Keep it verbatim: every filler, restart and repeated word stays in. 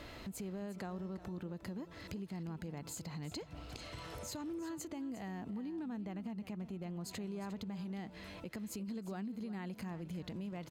සේව ගෞරව පූර්වකව පිළිගන්නවා අපේ වැඩසටහනට. ස්වාමින් වහන්සේ දැන් මුලින්ම මම දැනගන්න කැමතියි දැන් ඕස්ට්‍රේලියාවට බැහැෙන එකම සිංහල ගුවන්විදුලි නාලිකාව විදිහට මේ